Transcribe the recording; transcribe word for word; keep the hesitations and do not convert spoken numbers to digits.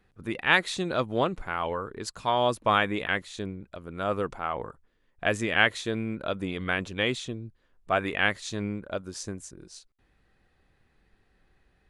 But the action of one power is caused by the action of another power, as the action of the imagination by the action of the senses.